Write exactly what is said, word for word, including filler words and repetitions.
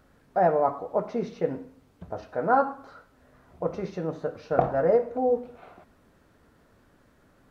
Pa evo ovako, očišćen paškanat, očišćenu šargarepu,